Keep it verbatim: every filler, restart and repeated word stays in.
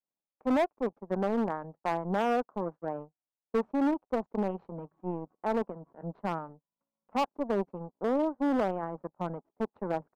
Connected to the mainland by a narrow causeway, this unique destination exudes elegance and charm, captivating all who lay eyes upon its picturesque